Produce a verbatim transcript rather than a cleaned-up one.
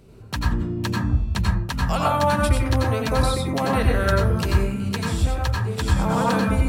All I want you to do is you want it, okay? I wanna be